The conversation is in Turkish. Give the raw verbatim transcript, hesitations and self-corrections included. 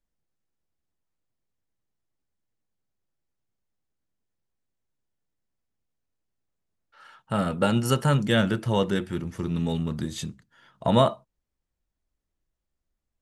Ha, ben de zaten genelde tavada yapıyorum fırınım olmadığı için. Ama